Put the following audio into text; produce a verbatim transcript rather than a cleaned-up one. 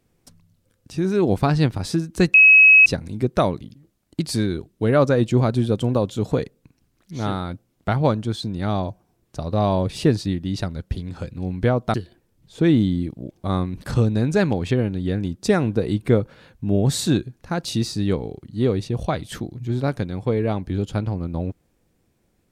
其实我发现法师在讲一个道理，一直围绕在一句话，就叫中道智慧。那白话文就是你要找到现实与理想的平衡，我们不要当。所以，嗯，可能在某些人的眼里，这样的一个模式，它其实有也有一些坏处，就是它可能会让，比如说传统的农